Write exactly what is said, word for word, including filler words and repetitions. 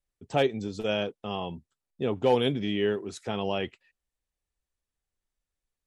the Titans is that, um, you know, going into the year, it was kind of like,